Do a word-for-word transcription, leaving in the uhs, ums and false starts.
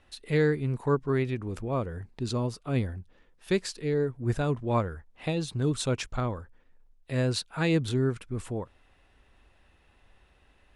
Air incorporated with water dissolves iron. Fixed air without water has no such power, as I observed before.